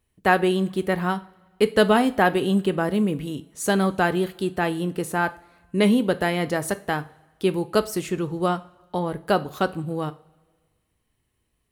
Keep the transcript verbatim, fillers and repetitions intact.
تابعین کی طرح اتباعِ تابعین کے بارے میں بھی سنہ و تاریخ کی تعیین کے ساتھ نہیں بتایا جا سکتا کہ وہ کب سے شروع ہوا اور کب ختم ہوا۔